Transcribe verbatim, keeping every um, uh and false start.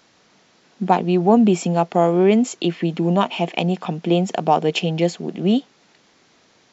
but we won't be Singaporeans if we do not have any complaints about the changes would we